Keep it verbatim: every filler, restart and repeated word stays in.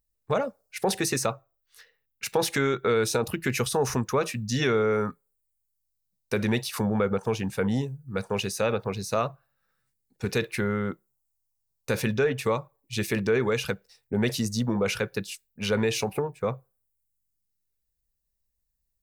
Voilà, je pense que c'est ça. Je pense que euh, c'est un truc que tu ressens au fond de toi. Tu te dis, euh, t'as des mecs qui font, bon, bah, maintenant j'ai une famille, maintenant j'ai ça, maintenant j'ai ça. Peut-être que t'as fait le deuil, tu vois. J'ai fait le deuil, ouais, je serais... Le mec, il se dit, bon, bah, je serais peut-être jamais champion, tu vois.